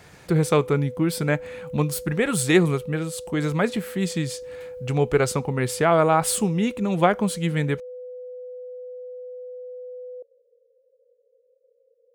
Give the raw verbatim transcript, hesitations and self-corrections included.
Ressaltando em curso, né, um dos primeiros erros, uma das primeiras coisas mais difíceis de uma operação comercial é ela assumir que não vai conseguir vender